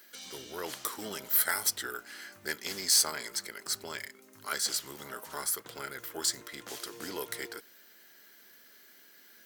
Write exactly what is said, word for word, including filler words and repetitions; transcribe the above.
the world cooling faster than any science can explain. Ice is moving across the planet, forcing people to relocate to